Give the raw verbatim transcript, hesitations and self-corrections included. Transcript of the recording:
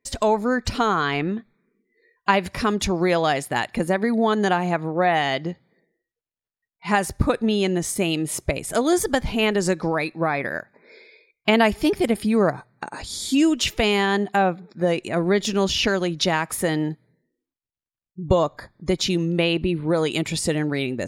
over time, I've come to realize that, because everyone that I have read has put me in the same space. Elizabeth Hand is a great writer. And I think that if you were a, a huge fan of the original Shirley Jackson book, that you may be really interested in reading this.